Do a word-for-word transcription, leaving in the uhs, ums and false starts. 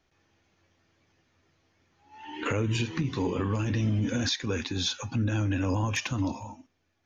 Crowds of people are riding escalators up and down in a large tunnel.